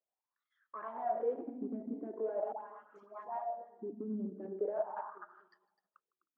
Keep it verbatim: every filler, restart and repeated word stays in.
Orain arte idatzitako ariketa ipuinen tankera hartu dut.